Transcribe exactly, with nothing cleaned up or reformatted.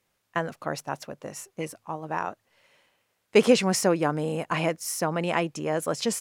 And of course, that's what this is all about. Vacation was so yummy. I had so many ideas. Let's just